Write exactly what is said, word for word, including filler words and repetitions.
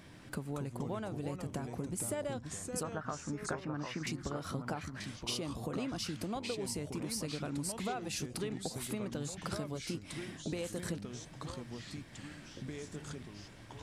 קבוע לקורונה, ולעת עתה הכל בסדר. זאת לאחר שהוא נפגש עם אנשים שהתברר אחר כך שהם חולים. השלטונות ברוסיה הטילו סגר על מוסקבה, ושוטרים אוכפים את הריחוק החברתי ביתר חלק.